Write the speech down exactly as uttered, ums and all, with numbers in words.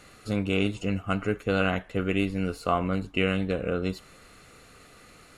was engaged in hunter-killer activities in the Solomons during the early Spanish Civil War.